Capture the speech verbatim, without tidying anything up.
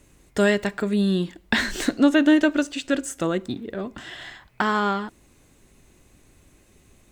To je takový, no to je to prostě čtvrt století, jo. A